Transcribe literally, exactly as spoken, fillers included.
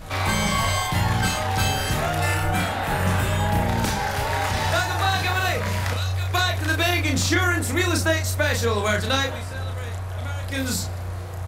Welcome back, everybody. Welcome back to the big insurance real estate special, where tonight we celebrate Americans